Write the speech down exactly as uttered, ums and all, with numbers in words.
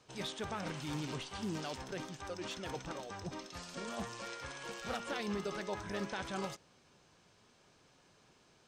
Jeszcze bardziej niegościnna od prehistorycznego progu. No, wracajmy do tego krętacza nos...